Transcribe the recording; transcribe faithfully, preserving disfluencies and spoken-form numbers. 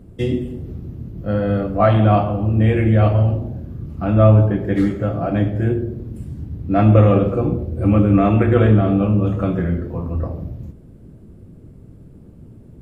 வாயிலாகவும் நேரடியாகவும் அனுதாபத்தை தெரிவித்த அனைத்து நண்பர்களுக்கும் எமது நன்றிகளை நாங்கள் முதற்கம் தெரிவித்துக் கொள்கின்றோம்.